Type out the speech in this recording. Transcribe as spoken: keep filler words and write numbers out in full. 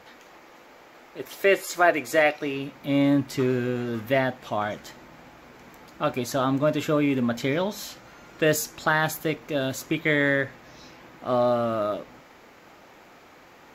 It fits right exactly into that part. Okay, so I'm going to show you the materials. This plastic uh, speaker uh,